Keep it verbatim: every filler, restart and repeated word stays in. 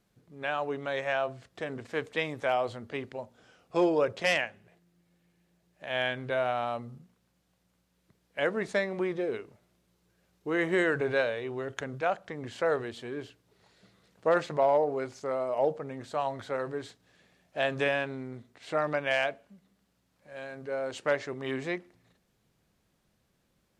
now we may have ten to fifteen thousand people who attend. And um, everything we do, we're here today, we're conducting services, first of all with uh, opening song service, and then sermonette and uh, special music.